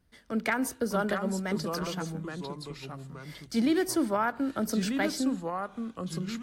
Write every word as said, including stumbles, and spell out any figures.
und ganz besondere, und ganz Momente, besondere zu Momente zu schaffen. Die Liebe zu Worten und zum Die Sprechen, zu Worten und zum